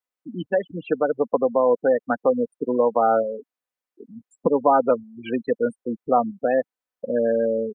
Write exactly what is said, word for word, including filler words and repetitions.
I też mi się bardzo podobało to, jak na koniec królowa wprowadza w życie ten swój plan B,